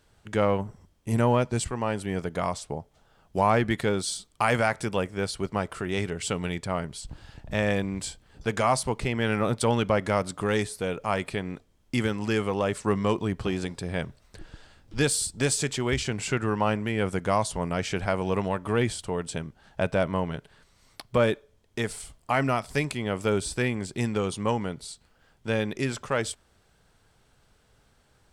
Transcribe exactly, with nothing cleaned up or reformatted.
go, you know what? This reminds me of the gospel. Why? Because I've acted like this with my Creator so many times. And the gospel came in, and it's only by God's grace that I can even live a life remotely pleasing to Him. This this situation should remind me of the gospel, and I should have a little more grace towards Him at that moment. But if I'm not thinking of those things in those moments, then is Christ